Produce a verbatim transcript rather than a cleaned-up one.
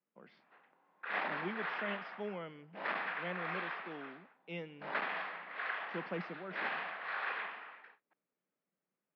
of course. And we would transform Randall Middle School into a place of worship.